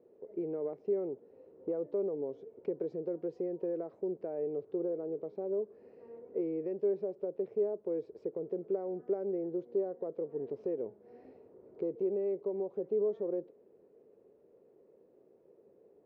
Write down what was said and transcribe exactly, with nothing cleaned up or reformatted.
innovación y autónomos que presentó el presidente de la Junta en octubre del año pasado, y dentro de esa estrategia pues se contempla un plan de industria cuatro punto cero que tiene como objetivo sobre